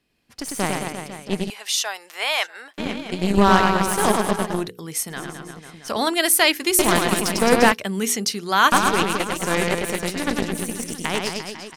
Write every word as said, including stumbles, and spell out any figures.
to say if you have shown them that you are yourself a good listener. So all I'm going to say for this one is to go back and listen to last week's episode, episode two hundred sixty-eight,